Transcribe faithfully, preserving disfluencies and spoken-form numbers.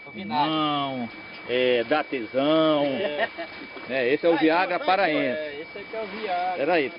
Não, é, dá tesão. É. É, esse é o Viagra paraense. É, esse aqui é o Viagra. Peraí.